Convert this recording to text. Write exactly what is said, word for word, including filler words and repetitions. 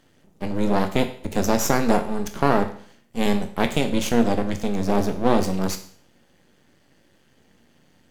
and relock it, because I signed that orange card, and I can't be sure that everything is as it was unless